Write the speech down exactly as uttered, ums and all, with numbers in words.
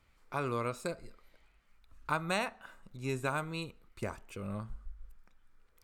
Allora, se... a me gli esami piacciono.